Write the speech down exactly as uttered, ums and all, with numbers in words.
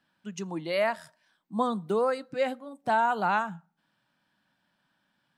de mulher, mandou ir perguntar lá.